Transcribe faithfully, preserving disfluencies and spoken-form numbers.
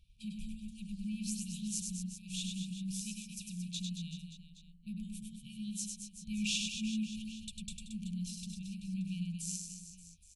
He, he believes that his group of Shinobu secrets originated. We both feel there should be to do this to believe in events.